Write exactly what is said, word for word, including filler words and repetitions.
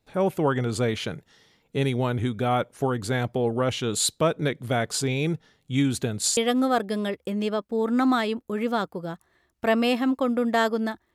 Health Organization. Anyone who got, for example, Russia's Sputnik vaccine used in കിഴങ്ങുവർഗ്ഗങ്ങൾ എന്നിവ പൂർണ്ണമായും ഒഴിവാക്കുക. പ്രമേഹം കൊണ്ടുണ്ടാകുന്ന